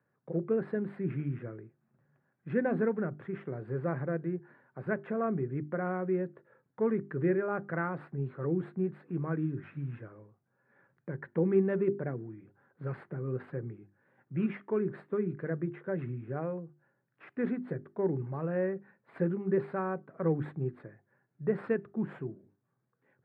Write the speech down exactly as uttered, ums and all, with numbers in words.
Koupil jsem si žížaly. Žena zrovna přišla ze zahrady a začala mi vyprávět, kolik vyrila krásných rousnic i malých žížal. Tak to mi nevypravuj, zastavil se mi. Víš, kolik stojí krabička žížal? čtyřicet korun malé, sedmdesát rousnice, deset kusů.